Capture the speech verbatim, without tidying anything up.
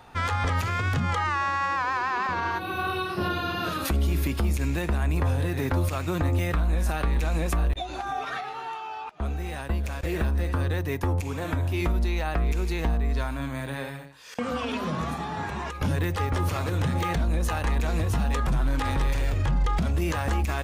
फीकी फीकी जिंदगानी भर दे तू फागुन के रंग सारे रंग सारे अंधियारी कारी रातें कर दे तू पूनम की उजियारी उजियारी जान मेरे भर दे तू फागुन के रंग सारे रंग सारे प्राण मेरे अंधियारी